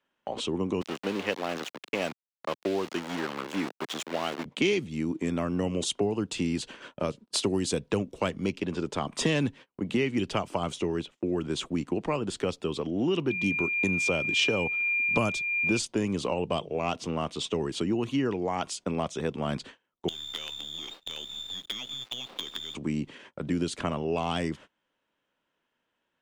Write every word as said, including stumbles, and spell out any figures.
So we're going to go through as many headlines as we can uh, for the year in review, which is why we gave you in our normal spoiler tease uh, stories that don't quite make it into the top ten. We gave you the top five stories for this week. We'll probably discuss those a little bit deeper inside the show, but this thing is all about lots and lots of stories. So you will hear lots and lots of headlines going down the list. As we uh, do this kind of live